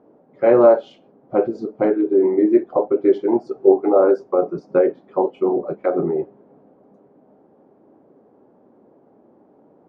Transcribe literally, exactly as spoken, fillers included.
Kailash participated in music competitions organized by the State Cultural Academy.